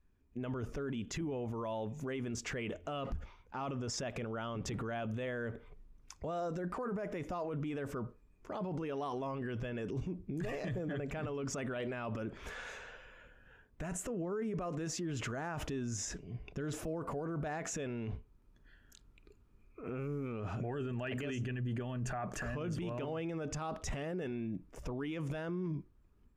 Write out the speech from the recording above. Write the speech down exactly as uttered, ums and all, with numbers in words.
number thirty-two overall. Ravens trade up out of the second round to grab their, well, their quarterback they thought would be there for probably a lot longer than it, than it kind of looks like right now. But that's the worry about this year's draft is there's four quarterbacks and uh, more than likely going to be going top ten. Could be well. going in the top ten, and three of them